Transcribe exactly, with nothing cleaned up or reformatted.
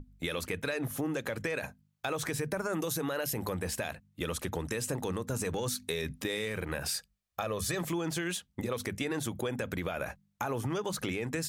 y a los que traen funda cartera, a los que se tardan dos semanas en contestar y a los que contestan con notas de voz eternas, a los influencers y a los que tienen su cuenta privada, a los nuevos clientes